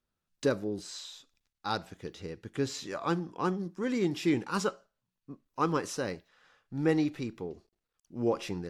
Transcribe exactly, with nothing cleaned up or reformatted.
devil's advocate here, because I'm I'm really in tune, as a, I might say, many people watching this